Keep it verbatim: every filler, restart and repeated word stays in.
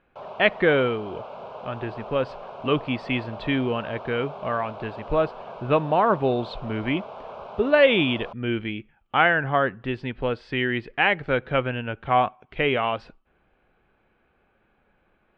Echo on Disney Plus, Loki Season two on Echo, or on Disney Plus, The Marvels movie, Blade movie, Ironheart Disney Plus series, Agatha Covenant of Chaos,